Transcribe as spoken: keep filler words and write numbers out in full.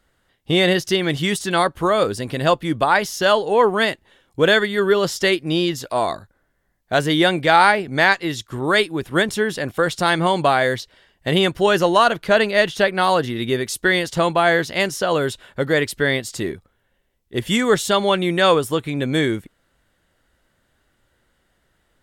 He and his team in Houston are pros and can help you buy, sell, or rent whatever your real estate needs are. As a young guy, Matt is great with renters and first-time home buyers, and he employs a lot of cutting-edge technology to give experienced home buyers and sellers a great experience too. If you or someone you know is looking to move,